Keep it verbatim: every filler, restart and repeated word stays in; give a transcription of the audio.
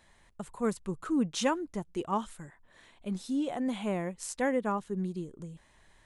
Of course, Boku jumped at the offer, and he and the hare started off immediately.